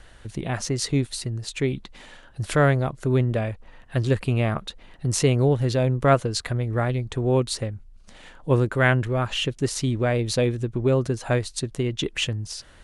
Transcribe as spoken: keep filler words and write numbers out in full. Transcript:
of the ass's hoofs in the street, and throwing up the window and looking out and seeing all his own brothers coming riding towards him, or the grand rush of the sea waves over the bewildered hosts of the Egyptians,